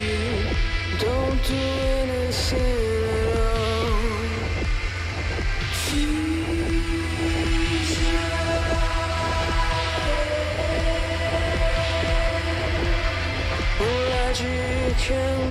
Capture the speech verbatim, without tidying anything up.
Don't do anything at all. Future. Logic can